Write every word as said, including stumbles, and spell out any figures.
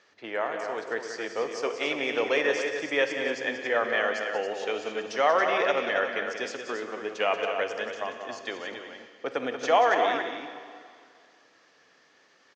P R. It's always great to see you both. So, Amy, the latest P B S News N P R Marist poll shows a majority of Americans disapprove of the job that President Trump is doing, with a majority